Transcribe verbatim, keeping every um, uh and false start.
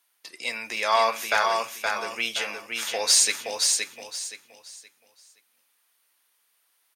in the Arve Valley, Valley region, for signal, signal, signal, signal.